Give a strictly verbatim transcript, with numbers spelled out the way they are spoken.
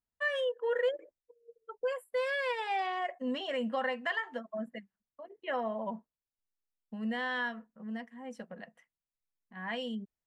Correcto, no puede ser. Miren, correcta las dos. Soy yo. Una, una caja de chocolate. Ay.